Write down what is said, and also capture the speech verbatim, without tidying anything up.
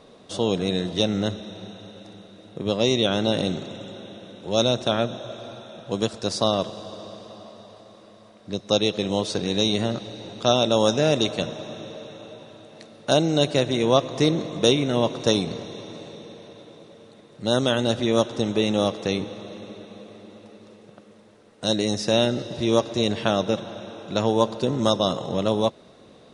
الوصول إلى الجنة وبغير عناء ولا تعب وباختصار للطريق الموصل إليها. قال: وذلك أنك في وقت بين وقتين. ما معنى في وقت بين وقتين؟ الإنسان في وقته الحاضر له وقت مضى وله وقت